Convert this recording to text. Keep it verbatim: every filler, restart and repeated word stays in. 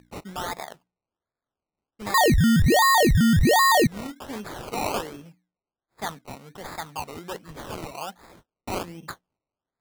Motto. No. You can say something to somebody that you feel, and